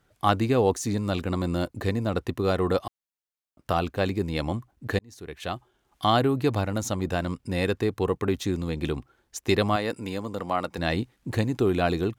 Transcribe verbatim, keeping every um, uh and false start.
അധിക ഓക്സിജൻ നൽകണമെന്ന് ഖനി നടത്തിപ്പുകാരോട് താൽക്കാലിക നിയമം, ഖനി സുരക്ഷ, ആരോഗ്യ ഭരണ സംവിധാനം നേരത്തെ പുറപ്പെടുവിച്ചിരുന്നുവെങ്കിലും സ്ഥിരമായ നിയമനിർമ്മാണത്തിനായി ഖനി തൊഴിലാളികൾ